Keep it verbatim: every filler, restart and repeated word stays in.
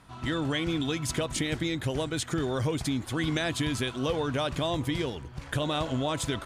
Your reigning Leagues Cup champion Columbus Crew are hosting three matches at Lower dot com Field. Come out and watch the